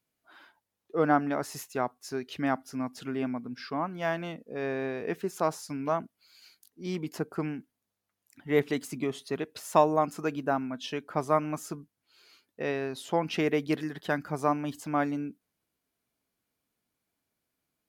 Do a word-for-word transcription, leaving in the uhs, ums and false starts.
önemli asist yaptı. Kime yaptığını hatırlayamadım şu an. Yani e, Efes aslında iyi bir takım refleksi gösterip sallantıda giden maçı kazanması, e, son çeyreğe girilirken kazanma ihtimalinin